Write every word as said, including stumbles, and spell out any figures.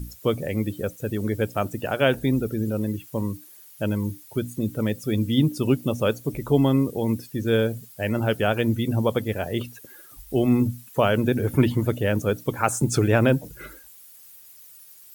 Salzburg eigentlich erst seit ich ungefähr zwanzig Jahre alt bin. Da bin ich dann nämlich von einem kurzen Intermezzo in Wien zurück nach Salzburg gekommen und diese eineinhalb Jahre in Wien haben aber gereicht, um vor allem den öffentlichen Verkehr in Salzburg hassen zu lernen.